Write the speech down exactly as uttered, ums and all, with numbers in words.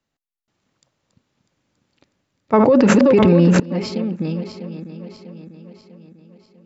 погода в Перми на семь дней